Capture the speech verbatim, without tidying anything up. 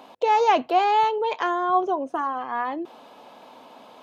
แกอย่าแกล้ง ไม่เอา สงสาร